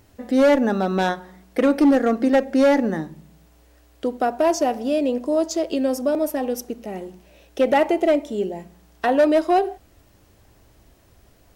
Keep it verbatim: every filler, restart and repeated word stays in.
Pierna, mamá. Creo que me rompí la pierna. Tu papá ya viene en coche y nos vamos al hospital. Quédate tranquila. A lo mejor